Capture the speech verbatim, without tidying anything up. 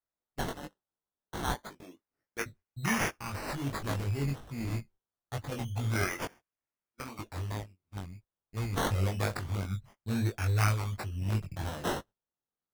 And this are things that the Holy Spirit actually does when we allow Him, when we surrender to Him, when we allow Him to lead us.